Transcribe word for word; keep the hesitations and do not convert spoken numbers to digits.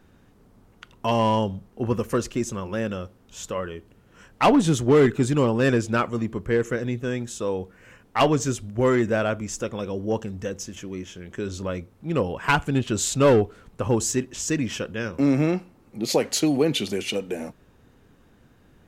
Um, well, the first case in Atlanta started. I was just worried because, you know, Atlanta is not really prepared for anything. So I was just worried that I'd be stuck in like a Walking Dead situation because, like, you know, half an inch of snow, the whole city, city shut down. Mm-hmm. It's like two inches they're shut down.